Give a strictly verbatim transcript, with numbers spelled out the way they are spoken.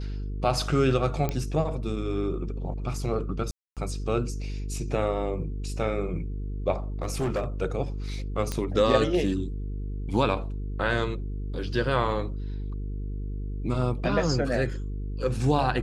Parce qu'il raconte l'histoire de... Le personnage, le personnage principal, c'est un, c'est un, bah, un soldat, d'accord? Un Un soldat guerrier, qui... Voilà. Un- je dirais un, un- un pas un vrai... mercenaire. Voilà,